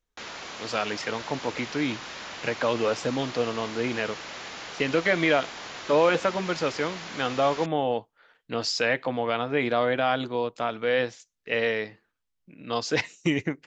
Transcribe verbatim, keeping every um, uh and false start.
O sea, lo hicieron con poquito y recaudó ese montón de dinero. Siento que, mira, toda esta conversación me han dado como, no sé, como ganas de ir a ver algo, tal vez, eh, no sé,